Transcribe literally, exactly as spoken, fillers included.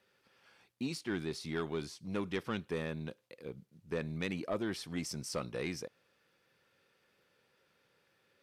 Easter this year was no different than, uh, than many other recent Sundays.